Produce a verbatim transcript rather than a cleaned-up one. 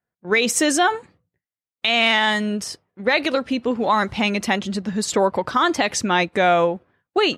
racism and regular people who aren't paying attention to the historical context might go, wait,